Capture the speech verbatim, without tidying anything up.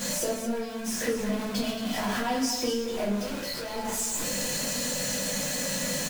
Submarines could maintain a high speed and deep depths.